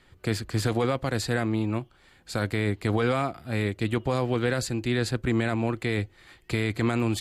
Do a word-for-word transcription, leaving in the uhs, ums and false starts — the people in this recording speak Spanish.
que, que se vuelva a parecer a mí, ¿no? O sea, que, que vuelva, eh, que yo pueda volver a sentir ese primer amor que, que, que me anunció